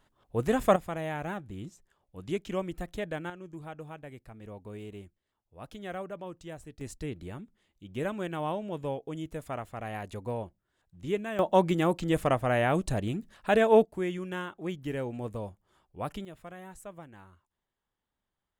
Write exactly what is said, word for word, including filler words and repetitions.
Hũthĩra barabara ya Rathis, ũthiĩ kilomita kenda na nuthu handũ ha ndagĩka mĩrongo ĩrĩ. Wakinya roundabout ya City Stadium, ingĩra mwena wa ũmotho ũnyite barabara ya Jogoo. Thiĩ nayo o nginya ũkinye barabara ya Outer Ring, harĩa ũkwĩyuna ũingĩre ũmotho. Wakinya bara ya Savannah,